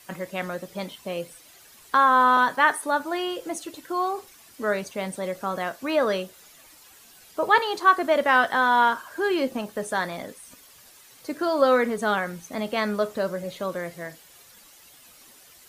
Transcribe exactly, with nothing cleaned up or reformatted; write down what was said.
on her camera with a pinched face. Ah, that's lovely, Mister Takul, Rory's translator called out. Really? But why don't you talk a bit about, uh, who you think the sun is? Takul lowered his arms and again looked over his shoulder at her.